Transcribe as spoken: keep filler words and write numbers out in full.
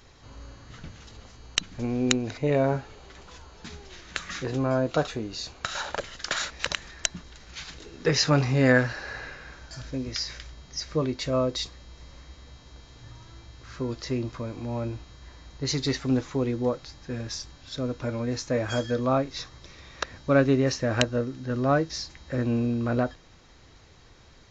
And here is my batteries. This one here, I think it's, it's fully charged, fourteen point one. This is just from the forty watt the solar panel. Yesterday I had the lights. What I did yesterday, I had the, the lights and my laptop